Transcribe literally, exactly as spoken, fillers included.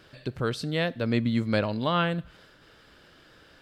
the person yet that maybe you've met online.